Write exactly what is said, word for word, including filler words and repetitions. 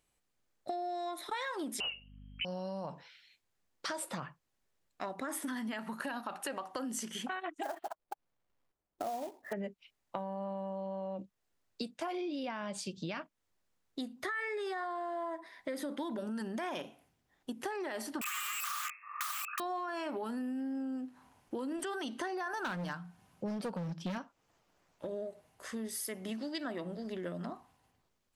어, 서양이지. 어, 파스타. 어, 파스타 아니야. 뭐 그냥 갑자기 막 던지기. 어? 그러면, 어, 이탈리아식이야? 이탈리아에서도 먹는데, 이탈리아에서도 의 원, 원조는 이탈리아는 아니야. 원조가 어디야? 어, 글쎄, 미국이나 영국이려나?